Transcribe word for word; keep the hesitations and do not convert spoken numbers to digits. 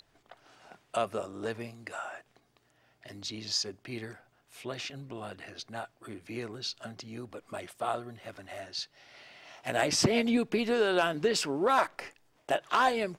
of the living God. And Jesus said, Peter, flesh and blood has not revealed this unto you, but my Father in heaven has. And I say unto you, Peter, that on this rock that I am